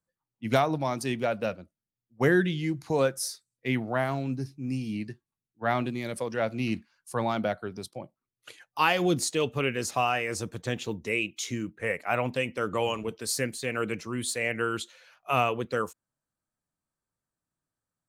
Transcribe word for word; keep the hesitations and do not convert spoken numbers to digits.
You've got Lamonte, you've got Devin. Where do you put a round need, round in the N F L draft need for a linebacker at this point? I would still put it as high as a potential day two pick. I don't think they're going with the Simpson or the Drew Sanders uh, with their